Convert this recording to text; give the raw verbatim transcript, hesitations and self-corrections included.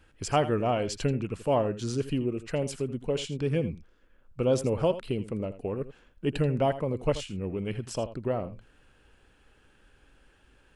His haggard eyes turned to Defarge as if he would have transferred the question to him. But as no help came from that quarter, they turned back on the questioner when they had sought the ground.